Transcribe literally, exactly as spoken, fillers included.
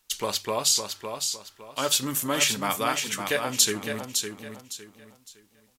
Plus plus plus plus plus. I have some information about that, which we'll get onto. Get onto.